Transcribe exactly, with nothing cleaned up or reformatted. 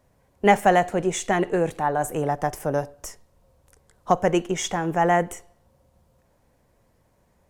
Ne feledd, hogy Isten őrt áll az életed fölött. Ha pedig Isten veled,